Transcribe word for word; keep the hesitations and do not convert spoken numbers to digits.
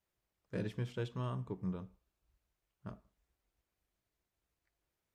Werde ich mir vielleicht mal angucken dann. Ja.